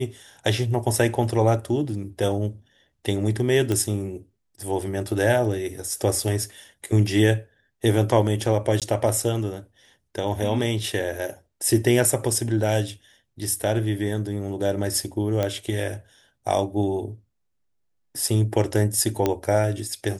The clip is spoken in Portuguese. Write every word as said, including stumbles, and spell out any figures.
a gente não consegue controlar tudo, então tenho muito medo, assim, do desenvolvimento dela e as situações que um dia, eventualmente, ela pode estar passando, né? Então, Sim. realmente, é, se tem essa possibilidade de estar vivendo em um lugar mais seguro, eu acho que é algo, sim, importante de se colocar, de se pensar.